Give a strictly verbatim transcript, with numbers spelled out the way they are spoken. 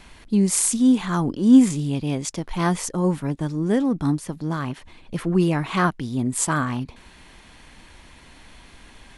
You see how easy it is to pass over the little bumps of life if we are happy inside.